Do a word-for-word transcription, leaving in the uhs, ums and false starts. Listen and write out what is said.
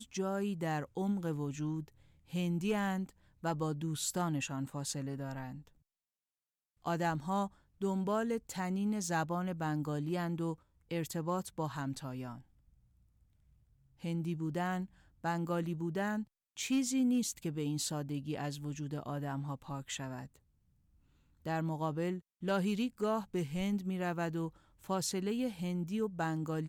جایی در عمق وجود هندی اند و با دوستانشان فاصله دارند. آدمها دنبال طنین زبان بنگالی اند و ارتباط با همتایان. هندی بودن، بنگالی بودن چیزی نیست که به این سادگی از وجود آدمها پاک شود. در مقابل لاهیری گاه به هند می رود و فاصله هندی و بنگالی